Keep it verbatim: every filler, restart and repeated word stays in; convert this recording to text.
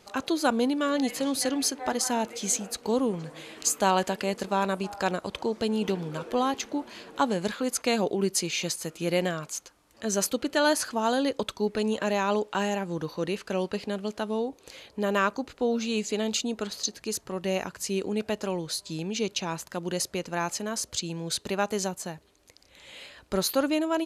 A to za minimální cenu sedm set padesát tisíc korun. Stále také trvá nabídka na odkoupení domu na Poláčku a ve Vrchlického ulici šest set jedenáct. Zastupitelé schválili odkoupení areálu Aera Vodochody v Kralupech nad Vltavou. Na nákup použijí finanční prostředky z prodeje akcií Unipetrolu s tím, že částka bude zpět vrácena z příjmů z privatizace. Prostor věnovaný